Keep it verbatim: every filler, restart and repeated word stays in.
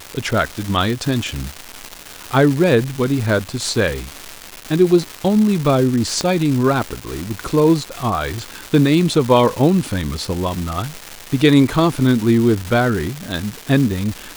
attracted my attention. I read what he had to say, and it was only by reciting rapidly with closed eyes the names of our own famous alumni, beginning confidently with Barry and ending